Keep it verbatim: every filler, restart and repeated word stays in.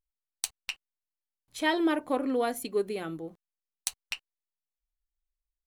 Chal mar kor lwasi godhiambo